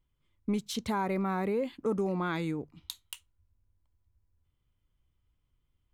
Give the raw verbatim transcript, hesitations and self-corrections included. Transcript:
Miccitaare maare ɗo dow maayo.